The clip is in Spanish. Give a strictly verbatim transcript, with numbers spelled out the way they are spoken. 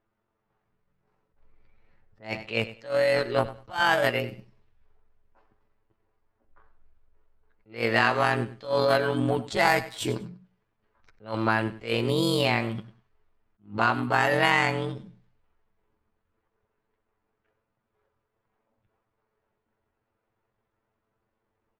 O sea que esto es, los padres le daban todo a los muchachos, lo mantenían bambalán,